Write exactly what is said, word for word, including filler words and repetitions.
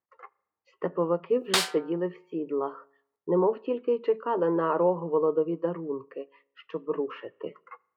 Степовики вже сиділи в сідлах, немов тільки й чекали на Рогволодові дарунки, щоб рушити.